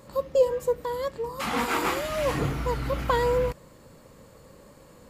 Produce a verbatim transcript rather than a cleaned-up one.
เขาเตรียมสตาร์ทรถแล้วกดเข้าไป